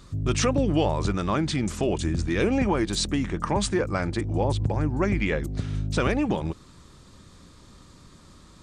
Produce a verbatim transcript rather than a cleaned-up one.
The trouble was, in the nineteen forties, the only way to speak across the Atlantic was by radio. So anyone